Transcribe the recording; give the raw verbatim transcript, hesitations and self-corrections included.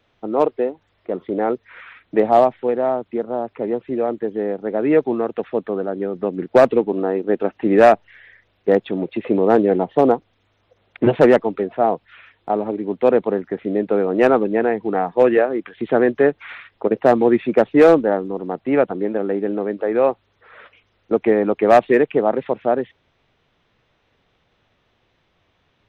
al norte, que al final dejaba fuera tierras que habían sido antes de regadío, con una ortofoto del año dos mil cuatro, con una retroactividad que ha hecho muchísimo daño en la zona. No se había compensado a los agricultores por el crecimiento de Doñana. Doñana es una joya y precisamente con esta modificación de la normativa, también de la ley del noventa y dos, lo que lo que va a hacer es que va a reforzar ese